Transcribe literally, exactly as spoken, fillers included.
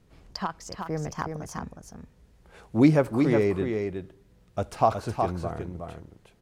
toxic, toxic for your metabolism. For your metabolism. We have created, we have created a toxic, a toxic environment. environment.